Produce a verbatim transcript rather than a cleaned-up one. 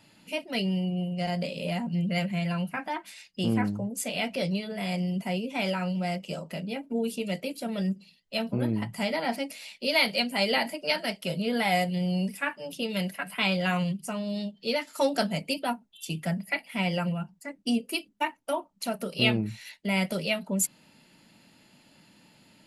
hết mình à, để à, làm hài lòng Pháp đó, Ừ. thì Pháp cũng sẽ kiểu như là thấy hài lòng và kiểu cảm giác vui khi mà tiếp cho mình. Em cũng rất Ừ. thấy rất là thích. Ý là em thấy là thích nhất là kiểu như là ừm, khách khi mình khách hài lòng xong, ý là không cần phải tiếp đâu, chỉ cần khách hài lòng và khách ghi feedback tốt cho tụi em Ừ. là tụi em cũng